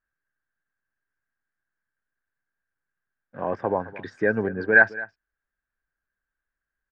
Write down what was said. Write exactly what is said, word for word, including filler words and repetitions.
اه طبعا كريستيانو بالنسبه لي احسن.